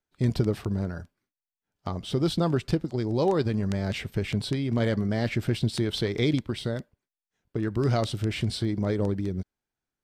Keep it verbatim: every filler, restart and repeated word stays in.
into the fermenter. Um, so this number is typically lower than your mash efficiency. You might have a mash efficiency of, say, eighty percent, but your brew house efficiency might only be in the